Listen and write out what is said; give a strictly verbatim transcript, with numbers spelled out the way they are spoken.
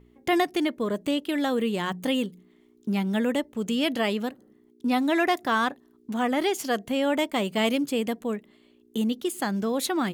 പട്ടണത്തിന് പുറത്തേക്കുള്ള ഒരു യാത്രയിൽ ഞങ്ങളുടെ പുതിയ ഡ്രൈവർ ഞങ്ങളുടെ കാർ വളരെ ശ്രദ്ധയോടെ കൈകാര്യം ചെയ്തപ്പോൾ എനിക്ക് സന്തോഷമായി.